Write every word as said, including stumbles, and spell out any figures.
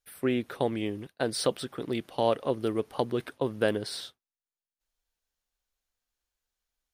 Free Commune and subsequently part of the Republic of Venice.